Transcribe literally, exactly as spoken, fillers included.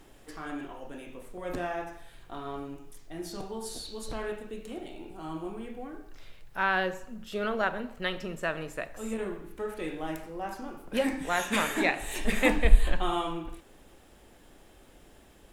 time in Albany before that. Um, and so we'll we'll start at the beginning. Um, when were you born? Uh, June eleventh, nineteen seventy-six. Oh, you had a birthday like last month. Yeah, last month, yes. um,